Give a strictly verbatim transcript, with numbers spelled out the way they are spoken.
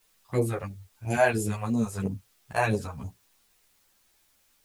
Hazırım. Her zaman hazırım. Her zaman.